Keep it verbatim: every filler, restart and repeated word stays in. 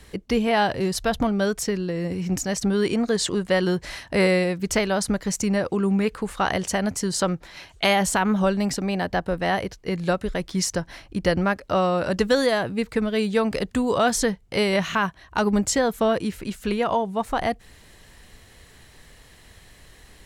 det her øh, spørgsmål med til øh, hendes næste møde i Indenrigsudvalget. Øh, vi taler også med Christina Olumeko fra Alternativet, som er af samme holdning, som mener, at der bør være et, et lobbyregister i Danmark. Og, og det ved jeg, Vibeke Marie Jung, at du også øh, har argumenteret for i, i flere år. Hvorfor er